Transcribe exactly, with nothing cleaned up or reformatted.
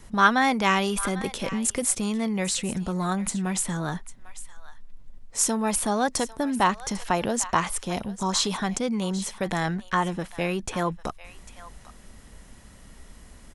Mama and Daddy said the kittens could stay in the nursery and belong to Marcella. So Marcella took them back to Fido's basket while she hunted names for them out of a fairy tale book.